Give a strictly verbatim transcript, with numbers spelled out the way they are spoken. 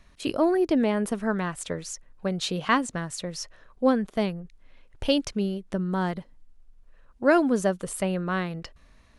She only demands of her masters, when she has masters, one thing: paint me the mud. Rome was of the same mind.